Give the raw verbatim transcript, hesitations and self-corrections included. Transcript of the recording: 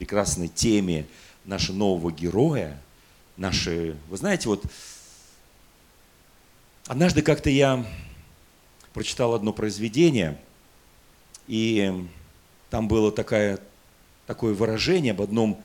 прекрасной теме нашего нового героя. Наши, вы знаете, вот однажды как-то я прочитал одно произведение, и там было такое, такое выражение об одном